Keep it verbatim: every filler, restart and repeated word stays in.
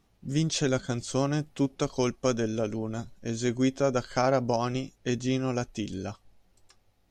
Vince la canzone "Tutta colpa della luna", eseguita da Cara Boni e Gino Latilla.